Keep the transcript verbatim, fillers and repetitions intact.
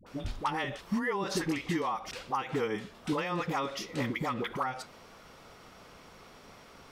I had realistically two options. I could lay on the couch and become depressed,